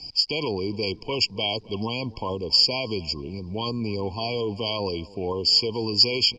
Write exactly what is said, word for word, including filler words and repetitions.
Steadily they pushed back the rampart of savagery and won the Ohio Valley for civilization.